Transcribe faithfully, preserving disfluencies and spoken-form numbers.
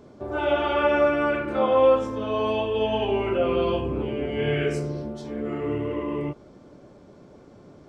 That goes the Lord of bliss to